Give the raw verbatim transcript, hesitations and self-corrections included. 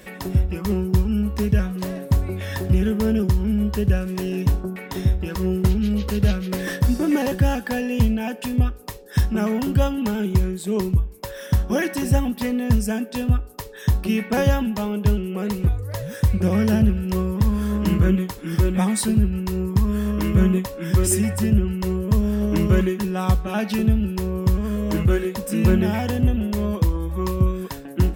You want to damn me. Nirvana want to damn me. You want to damn me. Mpameka kali natuma. Na ungama yanzoma. Wait zampene zantema. Kipa yambandang man. Dola nimo. Mbane, bounce nimo. Mbane, city nimo. Mbane, la page nimo. Mbane, tinare nimo.